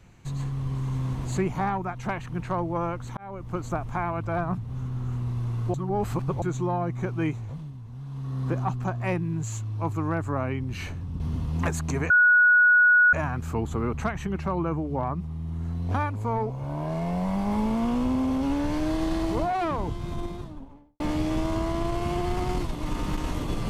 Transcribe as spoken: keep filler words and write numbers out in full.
see how that traction control works, how it puts that power down, what the awful is like at the the upper ends of the rev range. Let's give it a handful. So we've got traction control level one, handful. Whoa!